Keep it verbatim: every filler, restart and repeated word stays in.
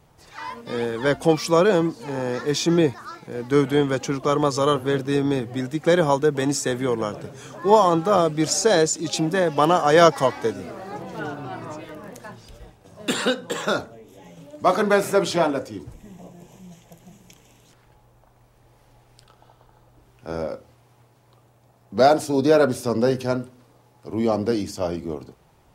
Ve komşularım eşimi dövdüğüm ve çocuklarıma zarar verdiğimi bildikleri halde beni seviyorlardı. O anda bir ses içimde bana ayağa kalk dedi. Bakın ben size bir şey anlatayım. Ee, ben Suudi Arabistan'dayken rüyamda İsa'yı gördüm.